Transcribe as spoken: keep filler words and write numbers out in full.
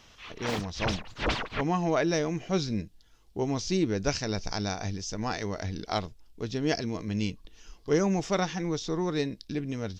يوم صوم، وما هو إلا يوم حزن ومصيبة دخلت على أهل السماء وأهل الأرض وجميع المؤمنين، ويوم فرح وسرور لابن مرجان.